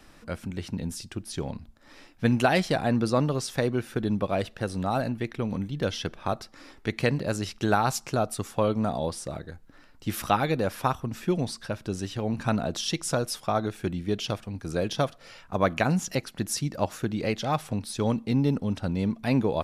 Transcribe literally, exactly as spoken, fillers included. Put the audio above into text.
öffentlichen Institutionen. Wenngleich er ein besonderes Faible für den Bereich Personalentwicklung und Leadership hat, bekennt er sich glasklar zu folgender Aussage: Die Frage der Fach- und Führungskräftesicherung kann als Schicksalsfrage für die Wirtschaft und Gesellschaft, aber ganz explizit auch für die H R-Funktion in den Unternehmen eingeordnet